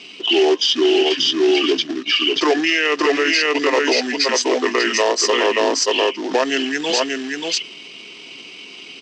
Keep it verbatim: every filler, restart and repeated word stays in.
Тромie, trămești până la două mii cinci sute de lei la salariul. Bani în minus, bani în minus.